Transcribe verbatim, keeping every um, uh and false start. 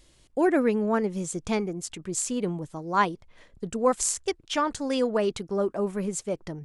Ordering one of his attendants to precede him with a light, the dwarf skipped jauntily away to gloat over his victim.